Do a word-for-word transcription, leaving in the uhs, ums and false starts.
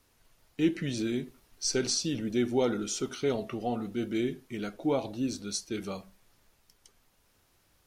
Épuisée, celle-ci lui dévoile le secret entourant le bébé et la couardise de Steva.